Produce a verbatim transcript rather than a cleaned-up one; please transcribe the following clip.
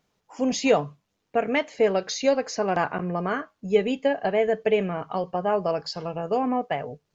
Funció: permet fer l'acció d'accelerar amb la mà i evita haver de prémer el pedal de l'accelerador amb el peu.